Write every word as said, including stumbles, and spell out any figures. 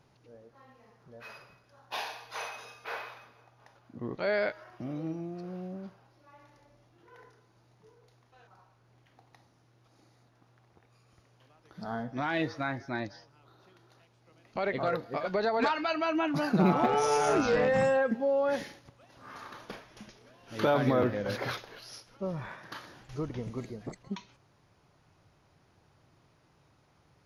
Eh. Hmm. Nice. Nice, nice, nice. और एक और बजा बजा मार मार मार मार मार ये boy सब मर गया। Good game, good game.